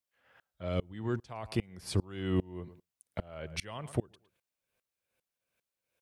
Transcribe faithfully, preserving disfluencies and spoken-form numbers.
Uh, we were talking through uh, John fourteen.